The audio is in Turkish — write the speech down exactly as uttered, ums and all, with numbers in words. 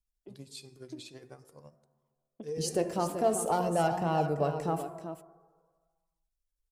için böyle şeyden falan. Ee, İşte Kafkas ahlakı abi bak. Kaf, kaf.